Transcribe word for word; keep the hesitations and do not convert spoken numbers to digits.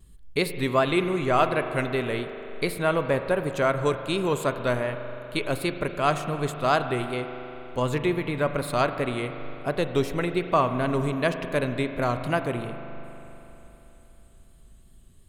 ਇਸ ਦੀਵਾਲੀ ਨੂੰ ਯਾਦ ਰੱਖਣ ਦੇ ਲਈ ਇਸ ਨਾਲੋਂ ਬਿਹਤਰ ਵਿਚਾਰ ਹੋਰ ਕੀ ਹੋ ਸਕਦਾ ਹੈ ਕਿ ਅਸੀਂ ਪ੍ਰਕਾਸ਼ ਨੂੰ ਵਿਸਤਾਰ ਦੇਈਏ, ਪੋਜ਼ਿਟਿਵਿਟੀ ਦਾ ਪ੍ਰਸਾਰ ਕਰੀਏ ਅਤੇ ਦੁਸ਼ਮਣੀ ਦੀ ਭਾਵਨਾ ਨੂੰ ਹੀ ਨਸ਼ਟ ਕਰਨ ਦੀ ਪ੍ਰਾਰਥਨਾ ਕਰੀਏ।